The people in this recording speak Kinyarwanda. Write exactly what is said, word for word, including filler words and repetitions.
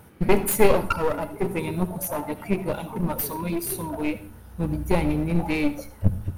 ndetse akaba ateganya no kuzajya kwiga andi masomo yisumbuye mu bijyanye n'indege